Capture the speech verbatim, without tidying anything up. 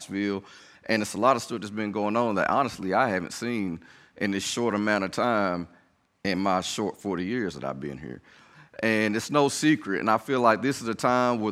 And it's a lot of stuff that's been going on that honestly I haven't seen in this short amount of time in my short forty years that I've been here. And it's no secret, and I feel like this is a time where